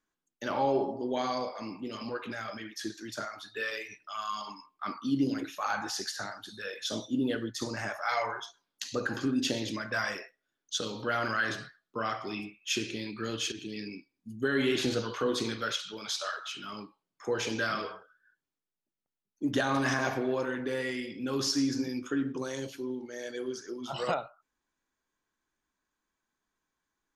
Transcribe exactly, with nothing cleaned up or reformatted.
and all the while I'm, you know, I'm working out maybe two to three times a day. Um, I'm eating like five to six times a day. So I'm eating every two and a half hours, but completely changed my diet. So brown rice, broccoli, chicken, grilled chicken, variations of a protein, a vegetable, and a starch, you know, portioned out. A gallon and a half of water a day, no seasoning, pretty bland food, man. It was, it was rough.